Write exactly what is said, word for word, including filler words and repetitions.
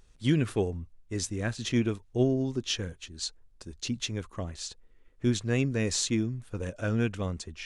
Uniform is the attitude of all the churches to the teaching of Christ, whose name they assume for their own advantage.